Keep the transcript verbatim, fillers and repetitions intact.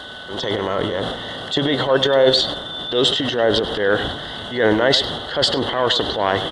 I haven't taken them out yet. Two big hard drives, those two drives up there. You got a nice custom power supply.